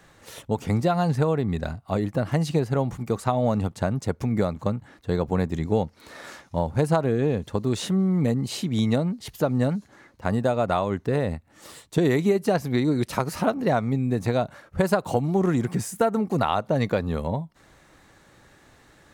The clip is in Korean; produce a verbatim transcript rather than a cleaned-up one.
뭐 굉장한 세월입니다. 어, 일단 한식의 새로운 품격 상원 협찬 제품 교환권 저희가 보내드리고 어, 회사를 저도 십이 년, 십삼 년 다니다가 나올 때 저 얘기했지 않습니까? 이거, 이거 자꾸 사람들이 안 믿는데 제가 회사 건물을 이렇게 쓰다듬고 나왔다니까요.